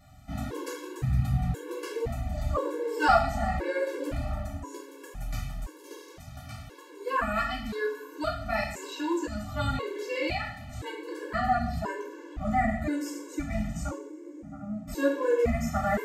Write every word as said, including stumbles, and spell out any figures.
thumbs under. Ja, en je vlak bij het station zit het Groningen Museum. En dan zijn moderne kunst super interessant. Super interessant.